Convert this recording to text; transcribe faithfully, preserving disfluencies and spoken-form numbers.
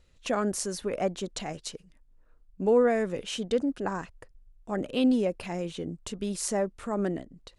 chances were agitating. Moreover, she didn't like, on any occasion, to be so prominent.